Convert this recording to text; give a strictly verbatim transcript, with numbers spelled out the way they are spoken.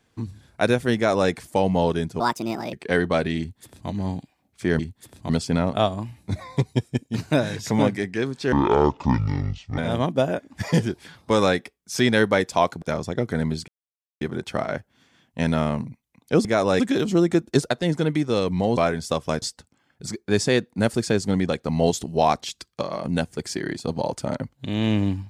I definitely got like FOMO'd into watching it. Like, like everybody, FOMO, fear me, I'm missing out. Oh, come on, give, give it your acronyms, man. Yeah, my bad. But like seeing everybody talk about that, I was like, okay, let me just give it a try. And um, it was got like it was really good. It's, I think it's gonna be the most and stuff like. It's, they say it, Netflix says it's gonna be like the most watched uh, Netflix series of all time. Mm.